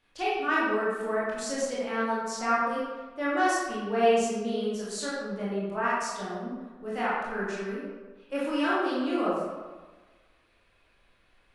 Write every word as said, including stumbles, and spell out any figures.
Take my word for it, persisted Allan stoutly. There must be ways and means of circumventing Blackstone without perjury. If we only knew of